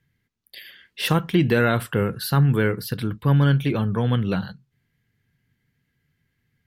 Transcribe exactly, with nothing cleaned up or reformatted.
Shortly thereafter some were settled permanently on Roman land.